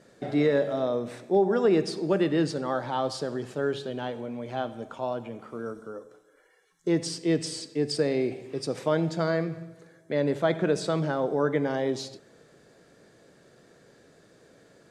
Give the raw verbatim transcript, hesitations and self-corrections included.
idea of, well, really it's what it is in our house every Thursday night when we have the college and career group. It's it's it's a it's a fun time. Man, if I could have somehow organized